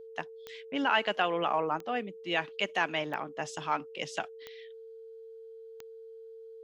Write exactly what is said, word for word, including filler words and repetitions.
että millä aikataululla ollaan toimittu ja ketä meillä on tässä hankkeessa